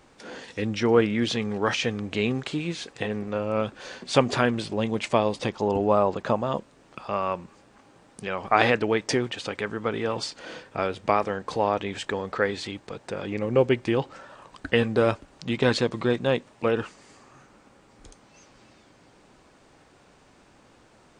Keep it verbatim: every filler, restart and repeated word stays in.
enjoy using Russian game keys, and uh, sometimes language files take a little while to come out. Um, you know, I had to wait too, just like everybody else. I was bothering Claude, he was going crazy, but uh, you know, no big deal. And uh, you guys have a great night. Later.